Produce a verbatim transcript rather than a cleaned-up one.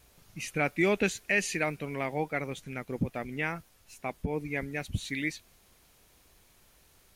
Οι στρατιώτες έσυραν τον Λαγόκαρδο στην ακροποταμιά, στα πόδια μιας ψηλής